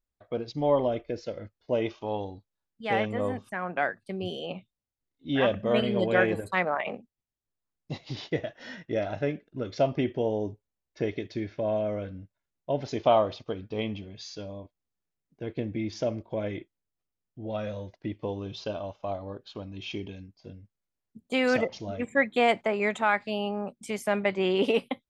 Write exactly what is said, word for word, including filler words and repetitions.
but it's more like a sort of playful Yeah, it thing of, doesn't sound dark to me. yeah, I'm burning thinking the away darkest the timeline. yeah, yeah. I think, look, some people take it too far, and obviously fireworks are pretty dangerous, so there can be some quite wild people who set off fireworks when they shouldn't and Dude, such you like. forget that you're talking to somebody